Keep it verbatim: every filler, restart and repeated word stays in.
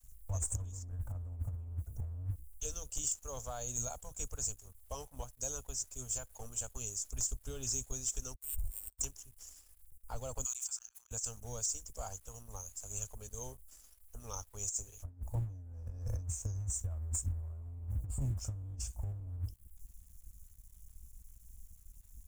Pastão do Mercadão também muito bom. Eu não quis provar ele lá porque, por exemplo, pão com mortadela é uma coisa que eu já como, já conheço. Por isso que eu priorizei coisas que eu não sempre. Agora quando alguém faz uma recomendação boa assim, tipo, ah, então vamos lá. Se alguém recomendou, vamos lá, conheço também. Recomendo, é, é diferenciado, assim, não é um, um sanduíche comum.